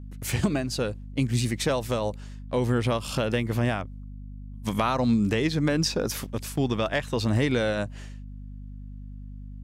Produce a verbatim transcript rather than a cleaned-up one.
veel mensen, inclusief ik zelf wel, over zag uh, denken van ja, waarom deze mensen? Het, het voelde wel echt als een hele